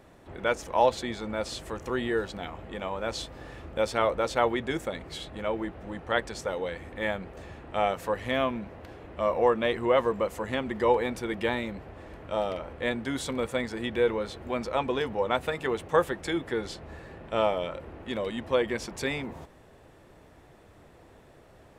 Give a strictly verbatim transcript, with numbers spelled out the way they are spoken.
That's all season. That's for three years now. You know, and that's that's how that's how we do things. You know, we we practice that way. And uh, for him uh, or Nate, whoever, but for him to go into the game uh, and do some of the things that he did was was unbelievable. And I think it was perfect too, because uh, you know, you play against a team.